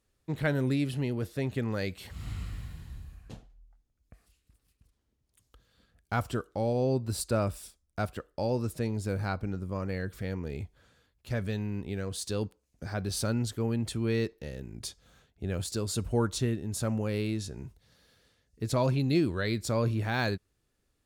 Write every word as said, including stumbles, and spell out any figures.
kind of leaves me with thinking, like, after all the stuff, after all the things that happened to the Von Erich family, Kevin, you know, still had his sons go into it and, you know, still supports it in some ways. And it's all he knew, right? It's all he had.